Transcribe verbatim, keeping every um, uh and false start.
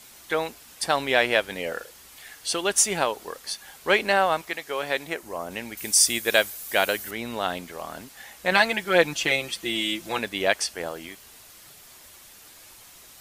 don't tell me I have an error. So let's see how it works. Right now I'm going to go ahead and hit run, and we can see that I've got a green line drawn. And I'm going to go ahead and change the one of the x value